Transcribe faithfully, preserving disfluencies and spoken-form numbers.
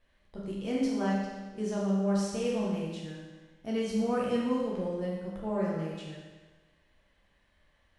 But the intellect is of a more stable nature, and is more immovable than corporeal nature.